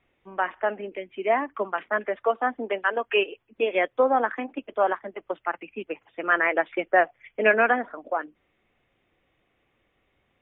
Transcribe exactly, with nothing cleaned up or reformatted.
con bastante intensidad, con bastantes cosas, intentando que llegue a toda la gente y que toda la gente pues participe esta semana en las fiestas en honor a San Juan.